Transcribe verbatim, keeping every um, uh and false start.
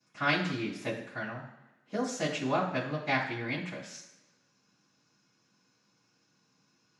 Kind to you, said the colonel. He'll set you up and look after your interests.